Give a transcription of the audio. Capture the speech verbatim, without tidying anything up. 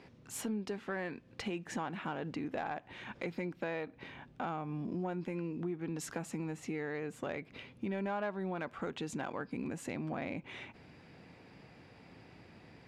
some different takes on how to do that. I think that um, one thing we've been discussing this year is like, you know, not everyone approaches networking the same way.